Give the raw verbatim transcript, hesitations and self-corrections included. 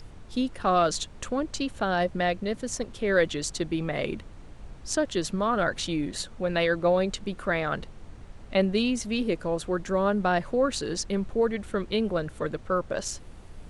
He caused twenty-five magnificent carriages to be made, such as monarchs use when they are going to be crowned, and these vehicles were drawn by horses imported from England for the purpose.